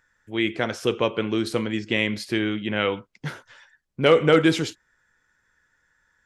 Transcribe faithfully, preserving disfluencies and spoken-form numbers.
we kind of slip up and lose some of these games to, you know, no, no disrespect